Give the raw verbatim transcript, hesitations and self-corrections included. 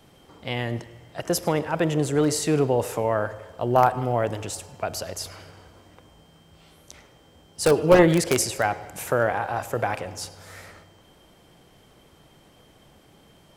And at this point, App Engine is really suitable for a lot more than just websites. So what are use cases for, app, for, uh, for backends?